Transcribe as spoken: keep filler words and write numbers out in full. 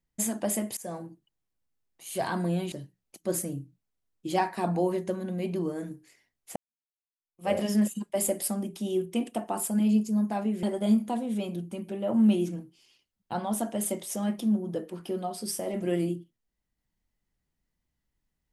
essa percepção. Já amanhã já, tipo assim, já acabou, já estamos no meio do ano. Vai É, trazendo essa percepção de que o tempo está passando e a gente não está vivendo. Na verdade, a gente está vivendo, o tempo ele é o mesmo. A nossa percepção é que muda, porque o nosso cérebro, ele